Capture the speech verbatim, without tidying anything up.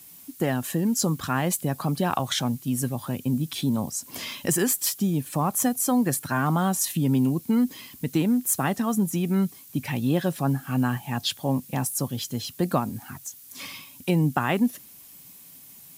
Der Film zum Preis, der kommt ja auch schon diese Woche in die Kinos. Es ist die Fortsetzung des Dramas Vier Minuten, mit dem zweitausendsieben die Karriere von Hannah Herzsprung erst so richtig begonnen hat. In beiden